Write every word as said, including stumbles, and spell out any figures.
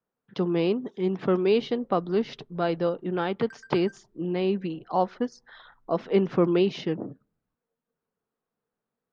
domain information published by the United States Navy Office of Information.